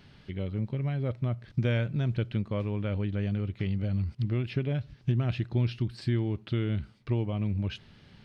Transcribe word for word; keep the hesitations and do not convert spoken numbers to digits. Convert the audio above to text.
az önkormányzatnak, de nem tettünk arról le, hogy legyen Örkényben bölcsőde. Egy másik konstrukciót próbálunk most